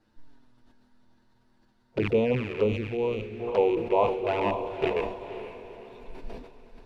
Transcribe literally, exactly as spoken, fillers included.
The dam's reservoir called Rock Island Sewer.